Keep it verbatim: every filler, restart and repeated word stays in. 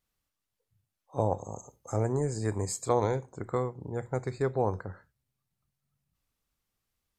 O, ale nie z jednej strony, tylko jak na tych jabłonkach.